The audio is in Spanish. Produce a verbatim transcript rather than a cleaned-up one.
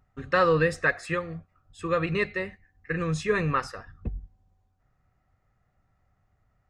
Como resultado de esta acción, su gabinete renunció en masa.